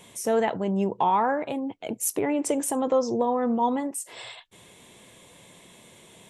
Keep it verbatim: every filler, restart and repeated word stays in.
so that when you are in experiencing some of those lower moments,